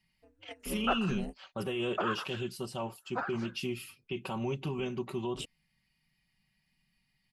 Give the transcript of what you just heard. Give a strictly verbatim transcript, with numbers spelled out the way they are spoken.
Sim, mas daí eu, eu acho que a rede social te permite ficar muito vendo o que os outros